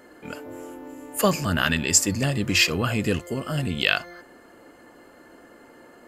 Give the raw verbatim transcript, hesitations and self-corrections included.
فضلا عن الاستدلال بالشواهد القرآنية.